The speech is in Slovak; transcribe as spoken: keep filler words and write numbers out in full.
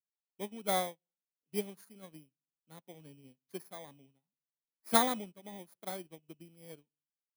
Boh mu dal jeho synovi naplnenie cez Salamúna. Salamún to mohol spraviť v období mieru.